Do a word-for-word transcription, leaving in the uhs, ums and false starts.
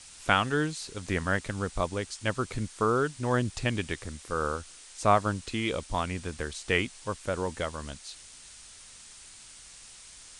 Founders of the American republics never conferred nor intended to confer sovereignty upon either their state or federal governments.